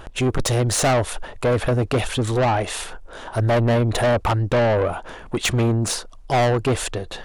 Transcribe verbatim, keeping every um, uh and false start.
Jupiter himself gave her the gift of life, and they named her Pandora, which means all gifted.